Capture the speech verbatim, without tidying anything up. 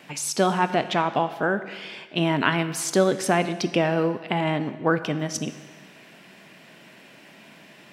I still have that job offer, and I am still excited to go and work in this new